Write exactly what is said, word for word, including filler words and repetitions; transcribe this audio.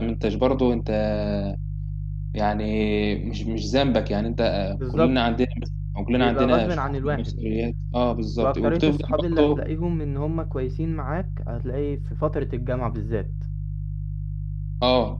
انتش برضو انت يعني مش مش ذنبك يعني انت. كلنا بالظبط. عندنا كلنا بيبقى عندنا غصب عن شغل الواحد. مسؤوليات. اه بالظبط، واكترية وبتفضل الصحاب اللي برضو. هتلاقيهم ان هم كويسين معاك هتلاقي في فترة الجامعة بالذات. اه